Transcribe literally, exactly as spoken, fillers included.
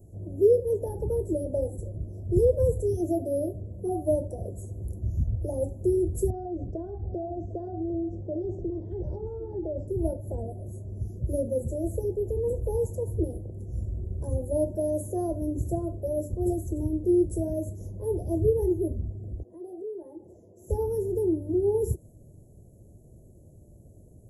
we will talk about Labour's Day. Labour's Day is a day for workers like teachers, doctors, servants, policemen and all those who work for us. Labour's Day is celebrated on first of May. Our workers, servants, doctors, policemen, teachers and everyone who and everyone serve us with the most